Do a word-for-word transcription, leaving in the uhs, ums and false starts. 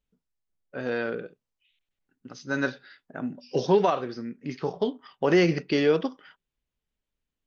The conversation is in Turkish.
e, nasıl denir? Yani okul vardı bizim ilkokul. Oraya gidip geliyorduk.